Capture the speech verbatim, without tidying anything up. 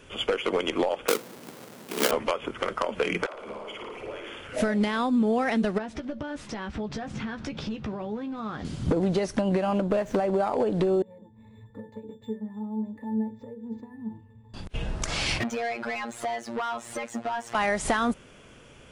especially when you've lost a you know, bus that's going to cost eighty thousand dollars to replace. For now, Moore and the rest of the bus staff will just have to keep rolling on. But we just going to get on the bus like we always do. Go take the children home and come back safe and sound. Derek Graham says while six bus fires sound